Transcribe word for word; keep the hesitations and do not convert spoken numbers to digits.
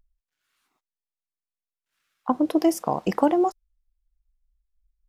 あ、本当ですか？行かれます？